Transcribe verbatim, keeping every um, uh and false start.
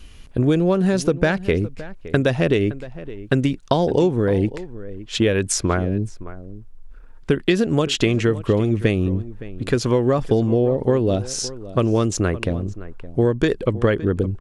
And when one has the backache, and the headache, and the all-over ache, she added, smiling, there isn't much danger of growing vain because of a ruffle more or less on one's nightgown, or a bit of bright ribbon.